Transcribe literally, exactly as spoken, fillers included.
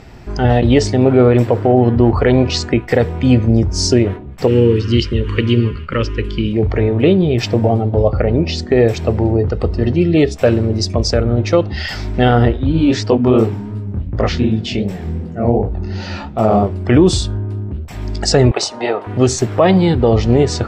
Если мы говорим по поводу хронической крапивницы, то здесь необходимо как раз таки ее проявление, и чтобы она была хроническая, чтобы вы это подтвердили, встали на диспансерный учет, и чтобы прошли лечение. Вот. Плюс сами по себе высыпания должны сохраняться.